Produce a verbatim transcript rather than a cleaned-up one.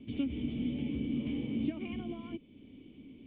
Johanna Long.